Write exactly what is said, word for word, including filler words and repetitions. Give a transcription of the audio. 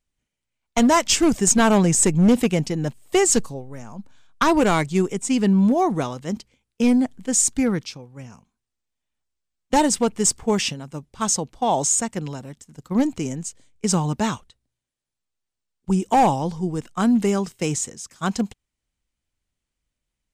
And that truth is not only significant in the physical realm, I would argue it's even more relevant in the spiritual realm. That is what this portion of the Apostle Paul's second letter to the Corinthians is all about. We all who with unveiled faces contemplate